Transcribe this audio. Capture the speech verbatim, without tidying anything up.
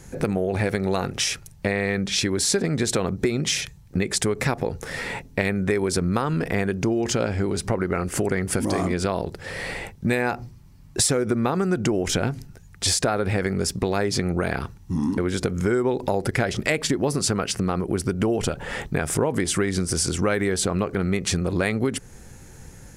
at the mall having lunch, and she was sitting just on a bench next to a couple, and there was a mum and a daughter who was probably around fourteen, fifteen right. years old. Now, so the mum and the daughter just started having this blazing row. Mm. It was just a verbal altercation. Actually, it wasn't so much the mum, it was the daughter. Now, for obvious reasons, this is radio, so I'm not going to mention the language.